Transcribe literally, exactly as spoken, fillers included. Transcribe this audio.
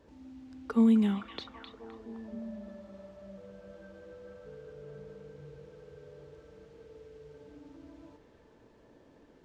going out.